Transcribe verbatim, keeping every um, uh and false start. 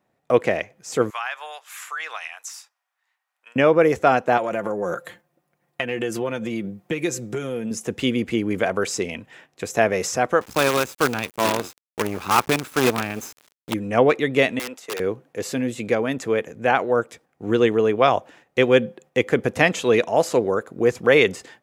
Okay, survival freelance. Nobody thought that would ever work. And it is one of the biggest boons to PvP we've ever seen. Just have a separate playlist for Nightfalls where you hop in freelance. You know what you're getting into. As soon as you go into it, that worked really, really well. It would, it could potentially also work with raids